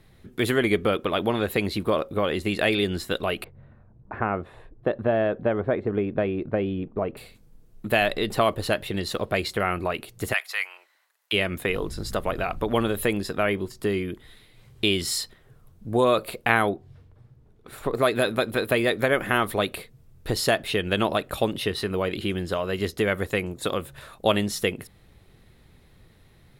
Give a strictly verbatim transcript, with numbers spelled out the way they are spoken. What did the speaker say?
It's a really good book, but like one of the things you've got got is these aliens that like have that they're they're effectively they they like their entire perception is sort of based around like detecting E M fields and stuff like that. But one of the things that they're able to do is work out like they they they don't have like perception. They're not like conscious in the way that humans are. They just do everything sort of on instinct.